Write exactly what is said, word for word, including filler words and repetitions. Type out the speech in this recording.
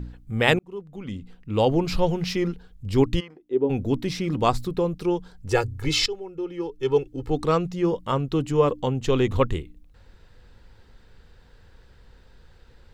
ম্যানগ্রোভগুলি লবণ সহনশীল, জটিল এবং গতিশীল বাস্তুতন্ত্র যা গ্রীষ্মমণ্ডলীয় এবং উপক্রান্তীয় আন্তঃজোয়ার অঞ্চলে ঘটে।